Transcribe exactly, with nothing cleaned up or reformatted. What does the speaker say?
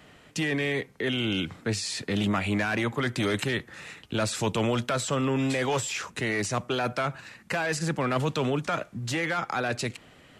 tiene el, pues, el imaginario colectivo de que las fotomultas son un negocio, que esa plata, cada vez que se pone una fotomulta, llega a la chequera